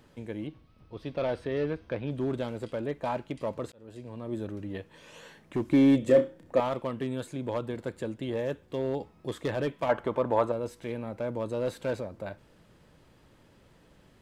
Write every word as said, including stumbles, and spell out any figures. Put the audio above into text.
करी, उसी तरह से कहीं दूर जाने से पहले कार की प्रॉपर सर्विसिंग होना भी ज़रूरी है, क्योंकि जब कार कॉन्टीन्यूसली बहुत देर तक चलती है तो उसके हर एक पार्ट के ऊपर बहुत ज़्यादा स्ट्रेन आता है, बहुत ज़्यादा स्ट्रेस आता है।